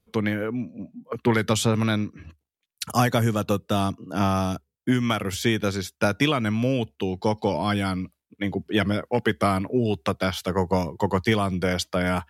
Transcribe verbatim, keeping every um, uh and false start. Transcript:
niin tuli tuossa semmoinen aika hyvä tota, ää, ymmärrys siitä, siis tämä tilanne muuttuu koko ajan niin kuin, ja me opitaan uutta tästä koko, koko tilanteesta ja